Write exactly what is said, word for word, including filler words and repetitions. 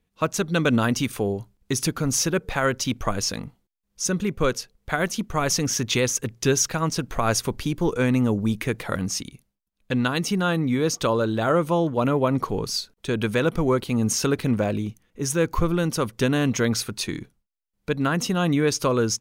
Hot tip number ninety-four is to consider parity pricing. Simply put, parity pricing suggests a discounted price for people earning a weaker currency. A ninety-nine US dollar Laravel one oh one course to a developer working in Silicon Valley is the equivalent of dinner and drinks for two. But ninety-nine US dollars